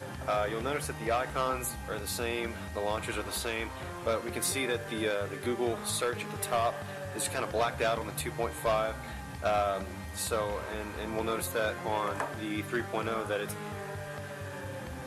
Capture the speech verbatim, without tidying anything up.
Uh, you'll notice that the icons are the same, the launchers are the same, but we can see that the, uh, the Google search at the top is kind of blacked out on the two point five. Um, so, and, and we'll notice that on the three point oh that it's